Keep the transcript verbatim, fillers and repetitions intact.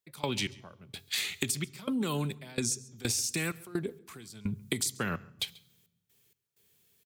psychology department. It's become known as the Stanford Prison Experiment.